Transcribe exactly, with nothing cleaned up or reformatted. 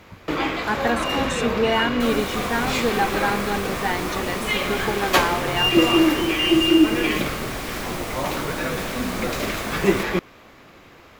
Ha trascorso due anni recitando e lavorando a Los Angeles dopo la laurea.